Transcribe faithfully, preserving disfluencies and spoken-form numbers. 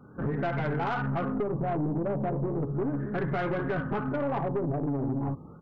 फेटा काढला अक्षरशः मुगरासारखे बसून आणि साहेबांच्या सत्तरला हजर झाली नाही.